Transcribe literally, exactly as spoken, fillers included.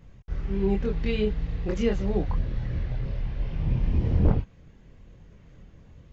Не тупи. Где звук?